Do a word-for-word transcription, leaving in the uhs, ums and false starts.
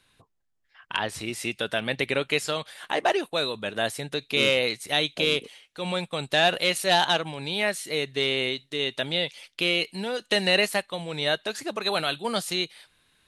Ah, sí, sí, totalmente. Creo que son, hay varios juegos, ¿verdad? Siento Mm, que hay que también. como encontrar esa armonía eh, de, de también que no tener esa comunidad tóxica, porque bueno, algunos sí.